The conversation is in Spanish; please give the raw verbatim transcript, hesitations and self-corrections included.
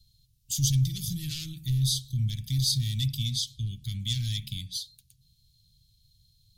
Su sentido general es convertirse en X o cambiar a X.